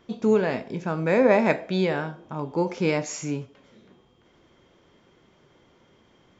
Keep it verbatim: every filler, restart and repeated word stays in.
me too leh if I'm very very happy ah I'll go K_F_C